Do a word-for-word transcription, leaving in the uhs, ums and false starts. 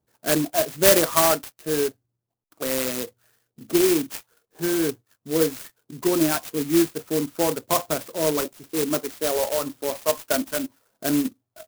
And it's very hard to uh, gauge who was going to actually use the phone for the purpose, or like you say, maybe sell it on for substance. And, and